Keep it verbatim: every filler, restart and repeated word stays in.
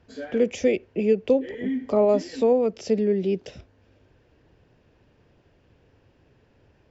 включи ютуб колосова целлюлит